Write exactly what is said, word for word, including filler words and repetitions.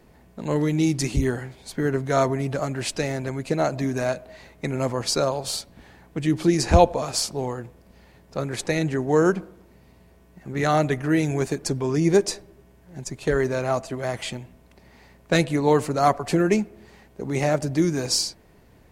And Lord, we need to hear. Spirit of God, we need to understand, and we cannot do that in and of ourselves. Would you please help us, Lord, to understand your word, and beyond agreeing with it, to believe it, and to carry that out through action. Thank you, Lord, for the opportunity that we have to do this.